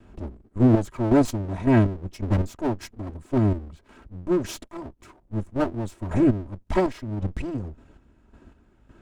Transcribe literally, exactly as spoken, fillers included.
who was caressing the hand which had been scorched by the flames, burst out with what was for him a passionate appeal.